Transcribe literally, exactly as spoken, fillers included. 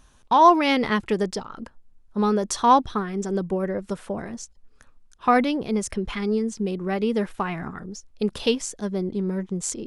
All ran after the dog, among the tall pines on the border of the forest. Harding and his companions made ready their firearms in case of an emergency.